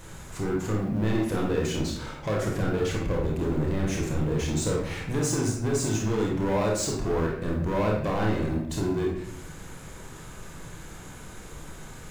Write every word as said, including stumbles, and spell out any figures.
from, from many foundations, Hartford Foundation, Republican, and the Hampshire Foundation. So this is this is really broad support and broad buy-in to the